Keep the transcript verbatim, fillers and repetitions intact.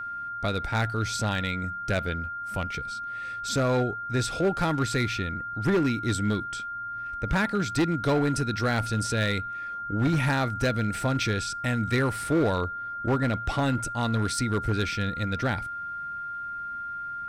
by the Packers signing Devin Funchess. So this whole conversation really is moot. The Packers didn't go into the draft and say, we have Devin Funchess, and therefore we're going to punt on the receiver position in the draft.